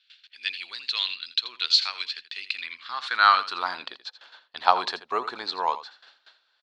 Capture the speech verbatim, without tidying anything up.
And then he went on and told us how it had taken him half an hour to land it, and how it had broken his rod.